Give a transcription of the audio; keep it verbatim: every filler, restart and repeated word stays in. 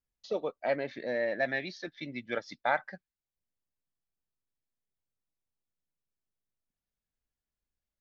visto- hai mai, eh, l'hai mai visto il film di Jurassic Park?